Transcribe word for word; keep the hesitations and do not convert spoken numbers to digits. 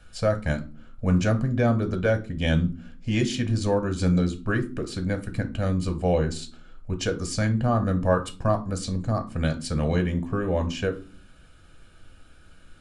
Second, when jumping down to the deck again, he issued his orders in those brief but significant tones of voice, which at the same time imparts promptness and confidence in a waiting crew on ship